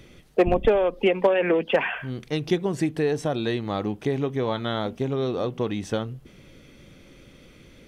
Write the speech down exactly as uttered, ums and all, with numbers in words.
de mucho tiempo de lucha. ¿En qué consiste esa ley, Maru? ¿Qué es lo que van a, qué es lo que autorizan?